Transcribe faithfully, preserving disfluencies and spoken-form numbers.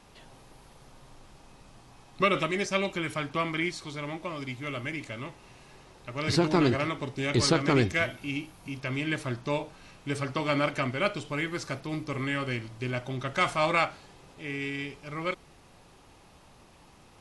Bueno, también es algo que le faltó a Ambriz, José Ramón, cuando dirigió al América, ¿no? ¿Te acuerdas que tuvo una gran oportunidad con el América? Y, y también le faltó le faltó ganar campeonatos. Por ahí rescató un torneo de, de la CONCACAF. Ahora, eh, Roberto...